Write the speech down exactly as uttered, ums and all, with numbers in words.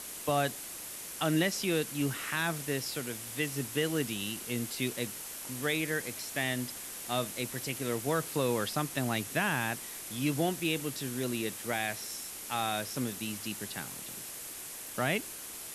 But unless you you have this sort of visibility into a greater extent of a particular workflow or something like that, you won't be able to really address uh, some of these deeper challenges, right?